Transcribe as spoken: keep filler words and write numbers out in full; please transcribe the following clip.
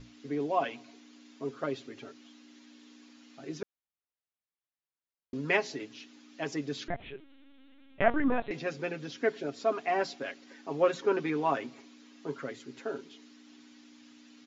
to be like when Christ returns. Uh, it's a message as a description. Every message has been a description of some aspect of what it's going to be like when Christ returns.